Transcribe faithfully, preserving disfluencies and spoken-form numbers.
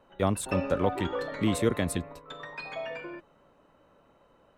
Ants Gunter Lokilt Liis Jürgensilt.